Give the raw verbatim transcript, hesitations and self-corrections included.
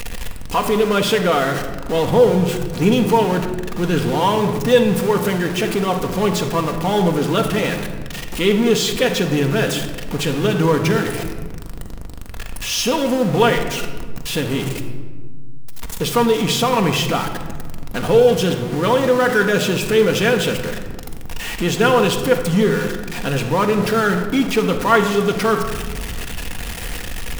puffing at my cigar, while Holmes, leaning forward, with his long, thin forefinger checking off the points upon the palm of his left hand, gave me a sketch of the events which had led to our journey. "Silver Blaze," said he, "is from the Isami stock, and holds as brilliant a record as his famous ancestor. He is now in his fifth year, and has brought in turn each of the prizes of the turf.